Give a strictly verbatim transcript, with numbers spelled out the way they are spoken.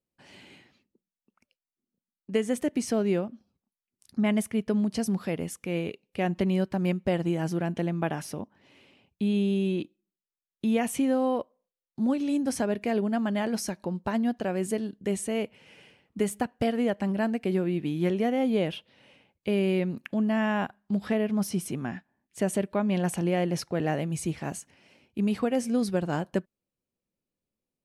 Desde este episodio me han escrito muchas mujeres que, que han tenido también pérdidas durante el embarazo y, y ha sido muy lindo saber que de alguna manera los acompaño a través de, de, ese, de esta pérdida tan grande que yo viví. Y el día de ayer, eh, una mujer hermosísima se acercó a mí en la salida de la escuela de mis hijas y me dijo, eres Luz, ¿verdad? Te